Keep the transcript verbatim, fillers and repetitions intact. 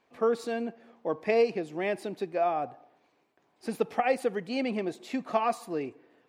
person or pay his ransom to God. Since the price of redeeming him is too costly,